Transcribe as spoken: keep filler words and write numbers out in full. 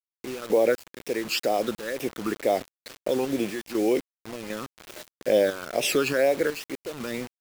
e agora a Secretaria de Estado deve publicar ao longo do dia de hoje, amanhã, é, as suas regras e também